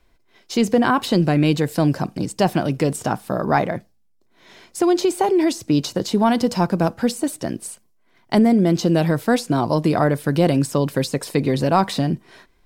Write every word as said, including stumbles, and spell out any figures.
She's been optioned by major film companies, definitely good stuff for a writer. So when she said in her speech that she wanted to talk about persistence, and then mentioned that her first novel, The Art of Forgetting, sold for six figures at auction,